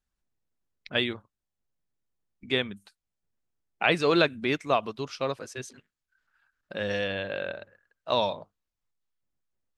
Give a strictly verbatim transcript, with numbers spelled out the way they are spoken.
ايوه، جامد. عايز اقول لك بيطلع بدور شرف اساسا. اه. آه.